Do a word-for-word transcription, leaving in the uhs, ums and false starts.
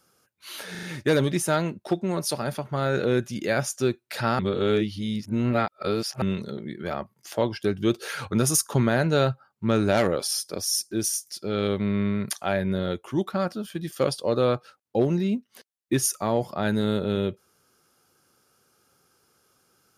Ja, dann würde ich sagen, gucken wir uns doch einfach mal äh, die erste Karte, äh, die äh, ja, vorgestellt wird. Und das ist Commander Malaris. Das ist ähm, eine Crew-Karte für die First Order Only. Ist auch eine